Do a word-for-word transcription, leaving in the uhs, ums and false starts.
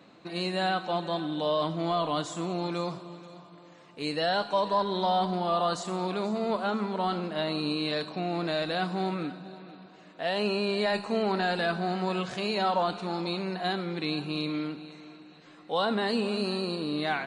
إذا قضى الله ورسوله إذا قضى الله ورسوله أمرا أن يكون لهم أن يكون لهم الخيرة من أمرهم ومن يعلم